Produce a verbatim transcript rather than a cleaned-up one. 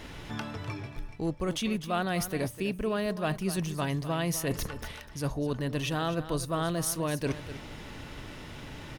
Poročili dvanajstega februarja dva tisoč dvaindvajset. Zahodne države pozvale svoje države